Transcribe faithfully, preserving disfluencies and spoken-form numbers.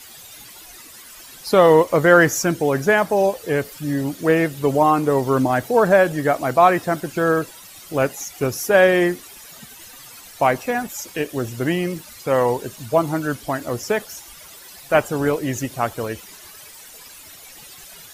So a very simple example, if you wave the wand over my forehead, you got my body temperature. Let's just say, by chance, it was the mean, so it's one hundred point zero six. That's a real easy calculation.